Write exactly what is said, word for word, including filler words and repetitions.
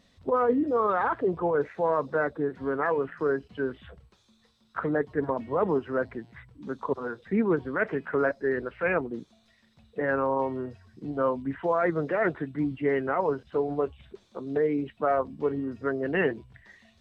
Well, you know, I can go as far back as when I was first just collecting my brother's records, because he was the record collector in the family. And, um, you know, before I even got into DJing, I was so much amazed by what he was bringing in.